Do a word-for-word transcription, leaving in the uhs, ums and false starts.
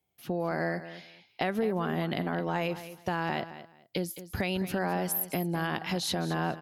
for everyone in our life that is praying for us and that has shown up